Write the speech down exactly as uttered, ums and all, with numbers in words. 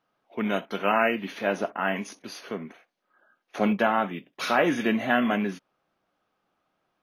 hundertdrei, die Verse eins bis fünf. Von David: Preise den Herrn meine